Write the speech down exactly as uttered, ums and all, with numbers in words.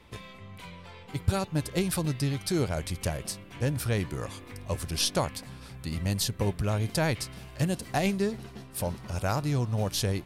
Ik praat met een van de directeuren uit die tijd, Ben Vreeburg, over de start, de immense populariteit en het einde van Radio Noordzee